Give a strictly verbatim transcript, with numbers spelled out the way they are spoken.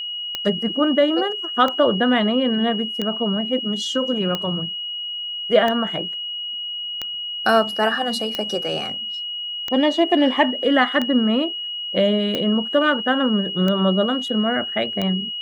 بس يكون دايما حاطه قدام عينيا ان انا بيتي رقم واحد، مش شغلي رقم واحد. دي اهم حاجه. اه بصراحة انا شايفة كده يعني. فانا شايفه ان لحد الى حد ما، آه، المجتمع بتاعنا م- م- ما ظلمش المرأة بحاجه يعني.